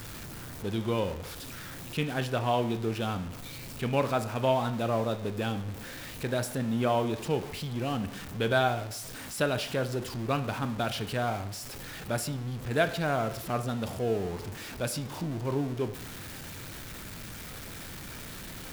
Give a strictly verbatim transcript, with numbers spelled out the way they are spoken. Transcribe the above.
بدو گفت که این اژدهای دژم که مرغ از هوا اندر آرد به دم، که دست نیای تو پیران ببست، سه لشکر ز توران به هم برشکست. بسی بی پدر کرد فرزند خرد، بسی کوه و رود و